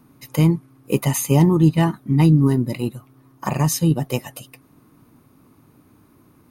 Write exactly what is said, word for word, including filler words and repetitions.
irten eta Zeanurira nahi nuen berriro, arrazoi bategatik.